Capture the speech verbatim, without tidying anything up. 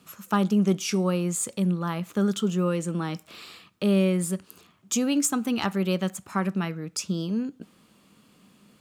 finding the joys in life, the little joys in life, is doing something every day that's a part of my routine.